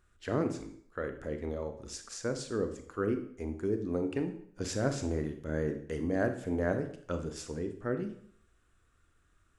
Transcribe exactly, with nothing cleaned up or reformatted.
"Johnson," cried Paganel, "the successor of the great and good Lincoln, assassinated by a mad fanatic of the slave party?"